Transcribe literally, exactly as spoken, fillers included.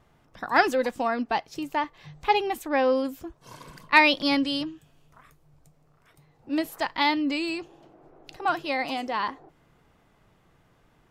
Her arms were deformed, but she's uh, petting Miss Rose. All right, Andy. Mister Andy. Come out here and uh,